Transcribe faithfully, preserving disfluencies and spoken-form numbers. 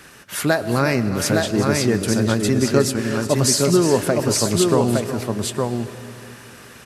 flat line essentially this year, twenty nineteen, because of a slew of factors from a strong